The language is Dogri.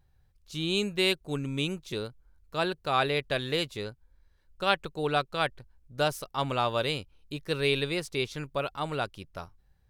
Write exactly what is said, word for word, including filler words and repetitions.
चीन दे कुनमिंग च कल्ल काले टल्ले च घट्ट कोला घट्ट दस हमलावरें इक रेलवे स्टेशन पर हमला कीता।